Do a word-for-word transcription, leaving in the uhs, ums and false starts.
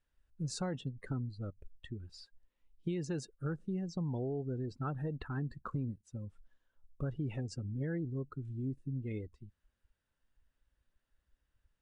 The sergeant comes up to us. He is as earthy as a mole that has not had time to clean itself, but he has a merry look of youth and gaiety.